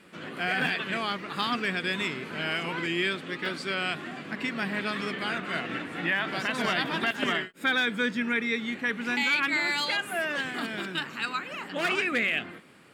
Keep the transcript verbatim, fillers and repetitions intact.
Uh, no, I've hardly had any uh, over the years because uh, I keep my head under the parapet. Yeah, that's best way. Best way. Fellow Virgin Radio U K presenter. Hey, girls. How are you? Why are you here?